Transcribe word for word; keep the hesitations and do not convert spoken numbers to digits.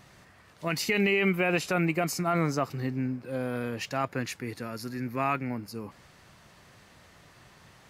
Und hier neben werde ich dann die ganzen anderen Sachen hin äh, stapeln später, also den Wagen und so.